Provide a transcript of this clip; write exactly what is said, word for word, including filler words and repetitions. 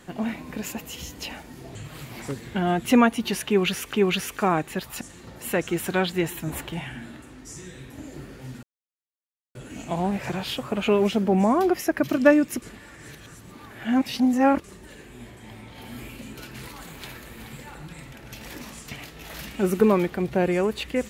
Ой, красотища. А, тематические уже, уже скатерти. Всякие с рождественские. Ой, хорошо, хорошо. Уже бумага всякая продается. Очень нельзя. С гномиком тарелочки.